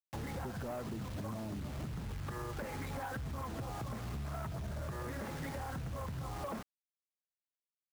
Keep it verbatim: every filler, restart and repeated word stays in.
The garbage man. Baby got a